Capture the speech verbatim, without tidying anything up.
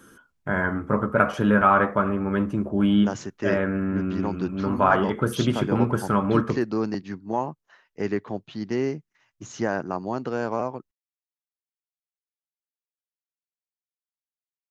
ehm, proprio per accelerare quando, nei momenti in Là, cui c'était le bilan de ehm, tout non le mois. vai. E Donc, queste il bici fallait comunque reprendre sono toutes molto... les données du mois et les compiler. Et s'il y a la moindre erreur,